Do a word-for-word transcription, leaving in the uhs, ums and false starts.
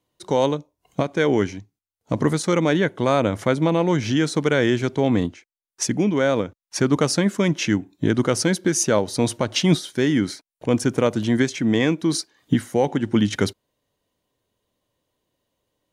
escola até hoje. A professora Maria Clara faz uma analogia sobre a E J A atualmente. Segundo ela, se a educação infantil e a educação especial são os patinhos feios quando se trata de investimentos e foco de políticas